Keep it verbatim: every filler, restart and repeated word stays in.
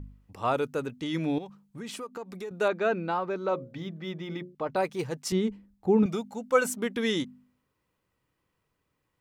ಭಾರತದ್ ಟೀಮು ವಿಶ್ವಕಪ್ ಗೆದ್ದಾಗ ನಾವೆಲ್ಲ ಬೀದ್ಬೀದಿಲಿ ಪಟಾಕಿ ಹಚ್ಚಿ ಕುಣ್ದು ಕುಪ್ಪಳ್ಸ್ಬಿಟ್ವಿ.